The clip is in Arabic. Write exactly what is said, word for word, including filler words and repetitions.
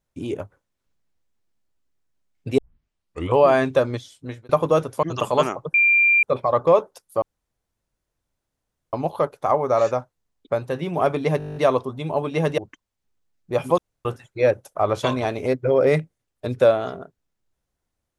دقيقة. دي اللي هو انت مش مش بتاخد وقت تتفرج، انت خلاص ربنا. حفظت الحركات، فمخك اتعود على ده. فانت دي مقابل ليها دي على طول، دي مقابل ليها دي، بيحفظوا استراتيجيات علشان اه يعني ايه اللي هو ايه. انت